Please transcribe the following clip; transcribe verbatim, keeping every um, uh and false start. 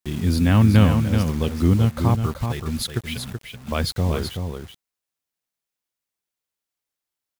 is now known as the Laguna Copperplate inscription by scholars.